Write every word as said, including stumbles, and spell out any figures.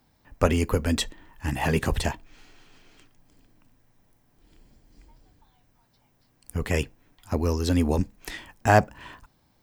body equipment and helicopter. Okay, I will. There's only one. Uh,